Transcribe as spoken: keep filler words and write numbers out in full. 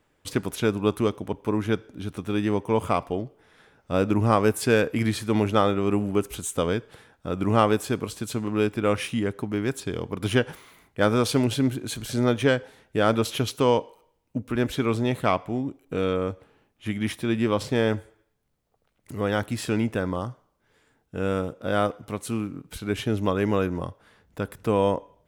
prostě potřebuje tuhletu jako podporu, že, že to ty lidi okolo chápou. Ale druhá věc je, i když si to možná nedovedou vůbec představit, ale druhá věc je prostě, co by byly ty další jakoby věci, jo? Protože já to zase musím si přiznat, že já dost často úplně přirozeně chápu, že když ty lidi vlastně mají nějaký silný téma, a já pracuji především s mladýma lidma, tak to